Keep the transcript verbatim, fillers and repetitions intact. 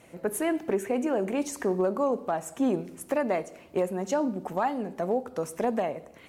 Пациент происходил от греческого глагола «паскин» – «страдать» и означал буквально того, кто страдает.